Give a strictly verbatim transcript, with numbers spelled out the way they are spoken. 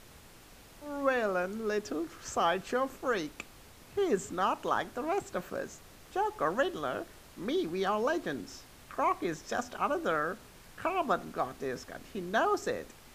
Villain little sideshow freak. He's not like the rest of us. Joker, Riddler, me, we are legends. Croc is just another carbon goddess, and he knows it.